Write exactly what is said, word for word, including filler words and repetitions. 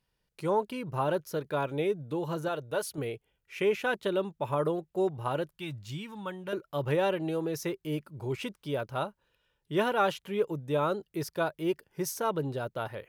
क्योंकि भारत सरकार ने दो हजार दस में शेषाचलम पहाड़ों को भारत के जीवमंडल अभयारण्यों में से एक घोषित किया था, यह राष्ट्रीय उद्यान इसका एक हिस्सा बन जाता है।